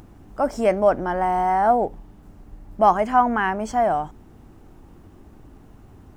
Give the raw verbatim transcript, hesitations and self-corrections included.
ก็เขียนบทมาแล้วบอกให้ท่องมาไม่ใช่หรอ